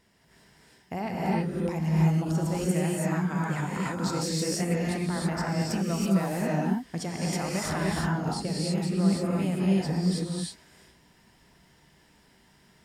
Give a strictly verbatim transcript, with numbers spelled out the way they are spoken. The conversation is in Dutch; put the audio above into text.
Hè, bijna niemand mocht dat weten. Ja, maar ja, mijn ouders wisten het. En er zijn een paar mensen aan het team nog niet vertellen. Want ja, ik zou weggaan. Dus ja, dus moest je wel informeren.